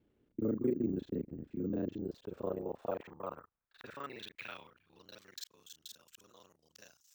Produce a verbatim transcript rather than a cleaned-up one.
You are greatly mistaken if you imagine that Stefani will fight her brother. Stefani is a coward who will never expose himself to an honorable death.